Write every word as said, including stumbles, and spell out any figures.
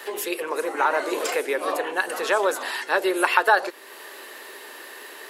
في المغرب العربي الكبير. نتمنى أن نتجاوز هذه اللحظات